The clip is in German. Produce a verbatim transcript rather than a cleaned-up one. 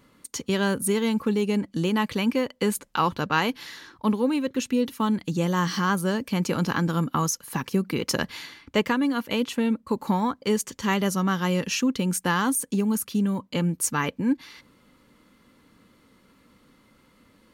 Ihre Serienkollegin Lena Klenke ist auch dabei. Und Romy wird gespielt von Jella Hase, kennt ihr unter anderem aus Fuck You Goethe. Der Coming-of-Age-Film Cocon ist Teil der Sommerreihe Shooting Stars, junges Kino im Zweiten.